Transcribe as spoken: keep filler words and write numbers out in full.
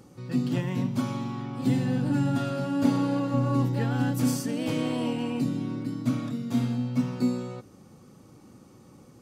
again. You've got to see